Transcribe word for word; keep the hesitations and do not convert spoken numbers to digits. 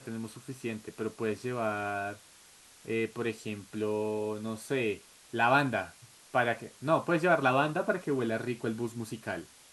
tenemos suficiente, pero puedes llevar, eh, por ejemplo, no sé, lavanda, para que, no, puedes llevar lavanda para que huela rico el bus musical.